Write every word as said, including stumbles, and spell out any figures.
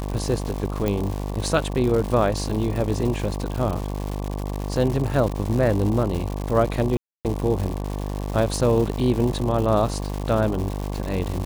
persisted the queen, if such be your advice, and you have his interest at heart, send him help of men and money, for I can do nothing for him. I have sold even to my last diamond to aid him.